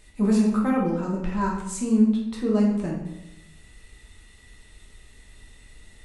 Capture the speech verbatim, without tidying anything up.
It was incredible how the path seemed to lengthen.